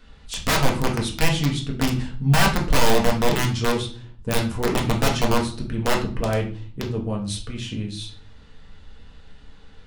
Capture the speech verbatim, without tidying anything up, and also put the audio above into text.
It's better for the species to be multiplied on the angels than for individuals to be multiplied in the one species.